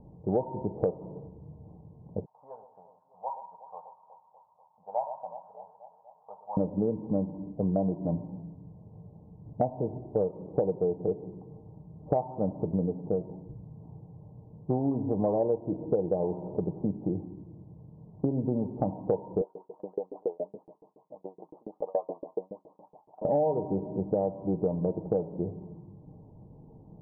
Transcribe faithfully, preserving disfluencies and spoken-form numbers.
The work of the church. The last century was one of maintenance and management. Masses were celebrated, sacraments administered, rules of morality spelled out for the clergy, buildings constructed, all of this was largely done by the clergy.